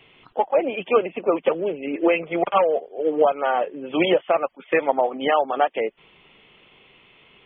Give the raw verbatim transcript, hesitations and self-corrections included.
Kwa kweli ikiwa ni siku ya uchaguzi, wengi wao wanazuia sana kusema maoni yao, manake